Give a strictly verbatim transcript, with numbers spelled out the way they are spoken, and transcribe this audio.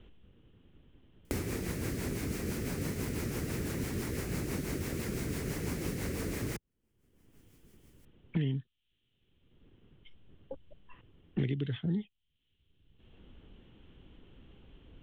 مين؟ نجيب الريحاني؟